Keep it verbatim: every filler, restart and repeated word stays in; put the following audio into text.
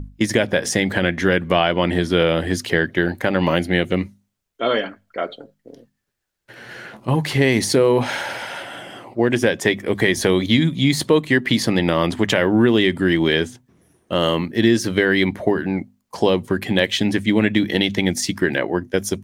he's got that same kind of Dredd vibe on his uh his character. Kind of reminds me of him. Oh yeah, gotcha. Okay, so where does that take? Okay, so you you spoke your piece on the Nons, which I really agree with. Um, it is a very important club for connections. If you want to do anything in Secret Network, that's a